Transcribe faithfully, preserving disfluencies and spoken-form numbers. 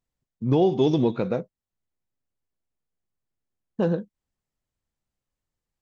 Ne oldu oğlum o kadar?